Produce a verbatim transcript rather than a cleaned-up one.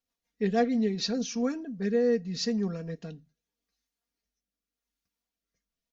Eragina izan zuen bere diseinu lanetan.